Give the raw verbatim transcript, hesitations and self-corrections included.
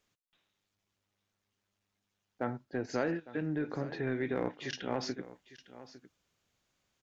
Dank der Seilwinde konnte er wieder auf die Straße gebracht werden.